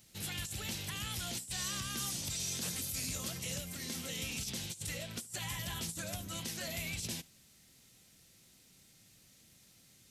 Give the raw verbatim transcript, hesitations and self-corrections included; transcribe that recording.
crash without a sound. I can feel your every rage. Step aside, I'll turn the page.